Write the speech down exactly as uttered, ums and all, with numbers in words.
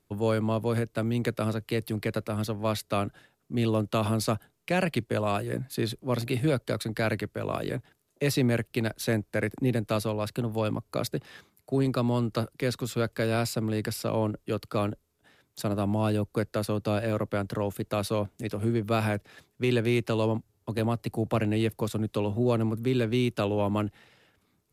voimaa, voi heittää minkä tahansa ketjun, ketä tahansa vastaan, milloin tahansa. Kärkipelaajien, siis varsinkin hyökkäyksen kärkipelaajien, esimerkkinä sentterit, niiden taso on laskenut voimakkaasti. Kuinka monta keskushyökkäjää S M-liigassa on, jotka on, sanotaan maajoukkuetasoa tai European Trophy-tasoa, niitä on hyvin vähän. Ville Viitaluoman, okei okay, Matti Kuparinen I F K:ssa on nyt ollut huono, mutta Ville Viitaluoman